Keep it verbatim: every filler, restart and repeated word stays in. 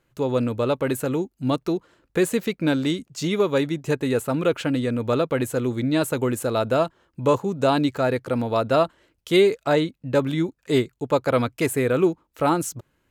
ತ್ವವನ್ನು ಬಲಪಡಿಸಲು ಮತ್ತು ಪೆಸಿಫಿಕ್ನಲ್ಲಿ ಜೀವವೈವಿಧ್ಯತೆಯ ಸಂರಕ್ಷಣೆಯನ್ನು ಬಲಪಡಿಸಲು ವಿನ್ಯಾಸಗೊಳಿಸಲಾದ ಬಹು ದಾನಿ ಕಾರ್ಯಕ್ರಮವಾದ ಕೆಐಡಬ್ಲ್ಯೂಎ ಉಪಕ್ರಮಕ್ಕೆ ಸೇರಲು ಫ್ರಾನ್ಸ್